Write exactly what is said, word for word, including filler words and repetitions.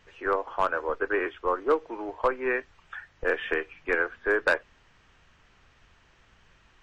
یا خانواده به اجبار یا گروه های شکل گرفته